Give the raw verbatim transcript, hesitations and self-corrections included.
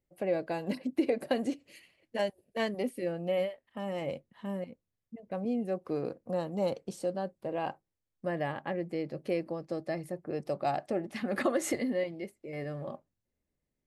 やっぱりわかんないっていう感じな、なんですよね。はい。はい。なんか民族がね、一緒だったら、まだある程度傾向と対策とか取れたのかもしれないんですけれども。